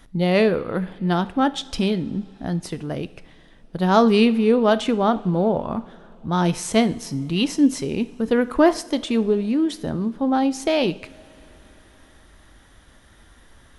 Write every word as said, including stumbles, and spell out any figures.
No, not much tin, answered Lake, but I'll leave you what you want more, my sense and decency, with a request that you will use them for my sake.